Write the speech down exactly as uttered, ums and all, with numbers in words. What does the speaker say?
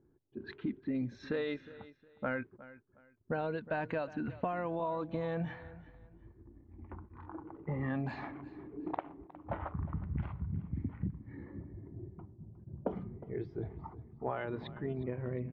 Just keep things safe. Route it back out through the firewall again. And here's the wire the screen guy right here.